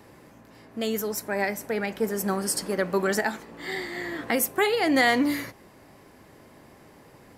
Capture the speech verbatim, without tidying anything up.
nasal spray. I spray my kids' noses to get their boogers out. I spray and then